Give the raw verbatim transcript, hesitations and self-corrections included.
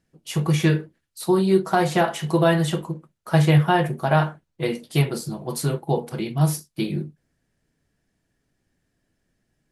職種、そういう会社、触媒の職、会社に入るから、えー危険物の没力を取りますっていう